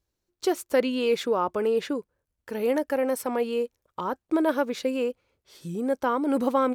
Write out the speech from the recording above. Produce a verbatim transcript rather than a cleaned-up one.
उच्चस्तरीयेषु आपणेषु क्रयणकरणसमये आत्मनः विषये हीनताम् अनुभवामि।